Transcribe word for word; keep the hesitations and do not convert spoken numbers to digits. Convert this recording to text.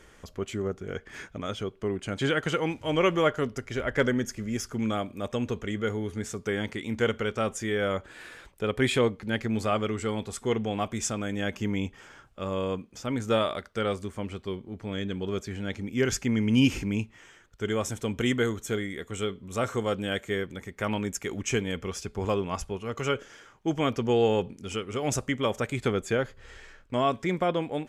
spočúvate a naše odporúčania. Čiže akože on, on robil ako taký že akademický výskum na, na tomto príbehu v zmysle tej nejakej interpretácie a teda prišiel k nejakému záveru, že ono to skôr bolo napísané nejakými uh, sa mi zdá, ak teraz dúfam, že to úplne idem od veci, že nejakými írskymi mníchmi, ktorí vlastne v tom príbehu chceli akože zachovať nejaké, nejaké kanonické učenie proste pohľadu na spoločnosť. Akože úplne to bolo, že, že on sa píplal v takýchto veciach. No a tým pádom on,